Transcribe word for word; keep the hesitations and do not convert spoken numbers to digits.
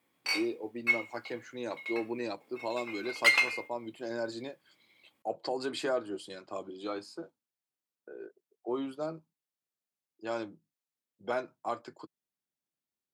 E, o bilmem hakem şunu yaptı, o bunu yaptı falan böyle saçma sapan bütün enerjini aptalca bir şey harcıyorsun yani tabiri caizse. E, o yüzden yani ben artık